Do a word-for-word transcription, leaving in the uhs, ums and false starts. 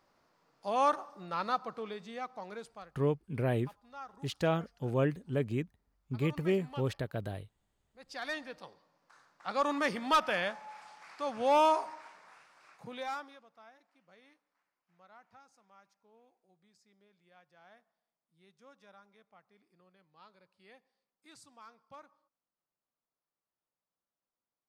और नाना पटोले जी या Congress party ᱴᱨᱚᱯ drive star world ᱞᱟᱹᱜᱤᱫ गेटवे होस्ट अकादाय। मैं चैलेंज देता हूं, अगर उनमें हिम्मत है तो वो खुलेआम ये बताए कि भाई मराठा समाज को ओबीसी में लिया जाए। ये जो जरांगे पाटिल इन्होंने मांग रखी है, इस मांग पर